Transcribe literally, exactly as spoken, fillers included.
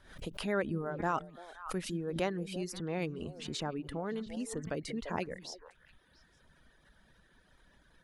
Take care what you are about, for if you again refuse to marry me, she shall be torn in pieces by two tigers."